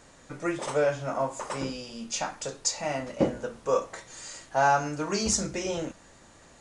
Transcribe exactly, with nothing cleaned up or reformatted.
abridged version of the chapter ten in the book. Um, the reason being,